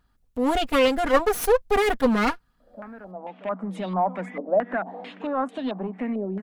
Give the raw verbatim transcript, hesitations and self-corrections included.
பூரிக்கிழங்கு ரொம்ப சூப்பரா இருக்குமா. Pomeranova potencijalno opasnog veta koji ostavlja Britaniju